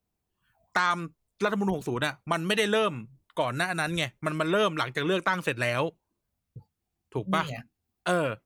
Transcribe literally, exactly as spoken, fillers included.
ตามรัฐธรรมนูญหกสิบน่ะมันไม่ได้เริ่มก่อนหน้านั้นไงมันมันเริ่มหลังจากเลือกตั้งเสร็จแล้วถูกป่ะเออ